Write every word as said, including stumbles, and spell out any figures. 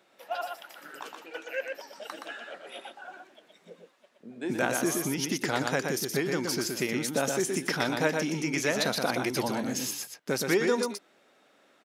Das ist nicht die Krankheit des Bildungssystems, das ist die Krankheit, die in die Gesellschaft eingedrungen ist. Das Bildungs